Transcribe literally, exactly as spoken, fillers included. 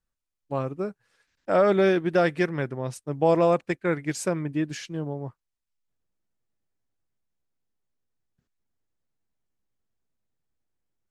vardı. Ya öyle bir daha girmedim aslında. Bu aralar tekrar girsem mi diye düşünüyorum ama.